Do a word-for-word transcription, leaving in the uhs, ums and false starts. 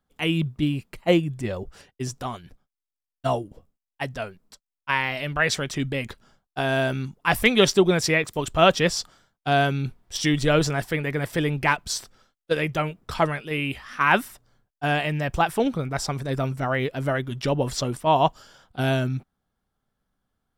A B K deal is done. No, I don't. I Embracer are too big. Um, I think you're still going to see Xbox purchase um, studios, and I think they're going to fill in gaps that they don't currently have uh, in their platform, and that's something they've done very a very good job of so far. Um,